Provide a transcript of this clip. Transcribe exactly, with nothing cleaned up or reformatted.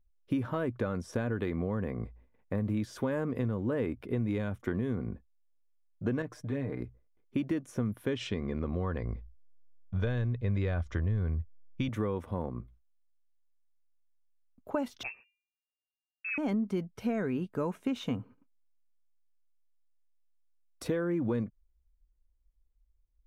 He hiked on Saturday morning, and he swam in a lake in the afternoon. The next day, he did some fishing in the morning. Then, in the afternoon, he drove home. Question. When did Terry go fishing? Terry went